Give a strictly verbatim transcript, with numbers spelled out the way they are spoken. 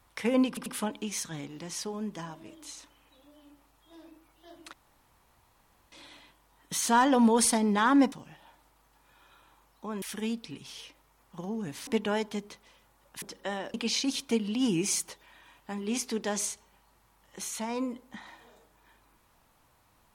König von Israel, der Sohn Davids. Salomo, sein Name voll und friedlich, Ruhe, bedeutet, wenn du die Geschichte liest, dann liest du, dass sein